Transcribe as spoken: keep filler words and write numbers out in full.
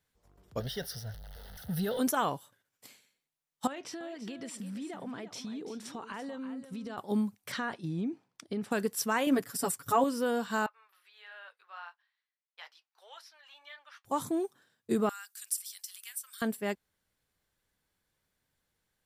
Freue mich, hier zu sein. Wir uns auch. Heute geht es wieder um I T und vor allem wieder um K I. In Folge zwei mit Christoph Krause haben wir über ja, die großen Linien gesprochen, über künstliche Intelligenz im Handwerk.